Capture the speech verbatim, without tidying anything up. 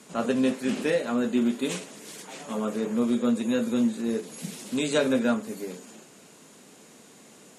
তাদের নেতৃত্বে আমাদের ডিবি টিম আমাদের নবীগঞ্জ নিয়াজগঞ্জের নিজাগনা গ্রাম থেকে